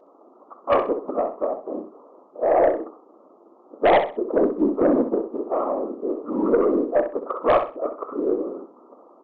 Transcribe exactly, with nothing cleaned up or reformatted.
of the processing. And that's because the benefit design is really at the crux of creating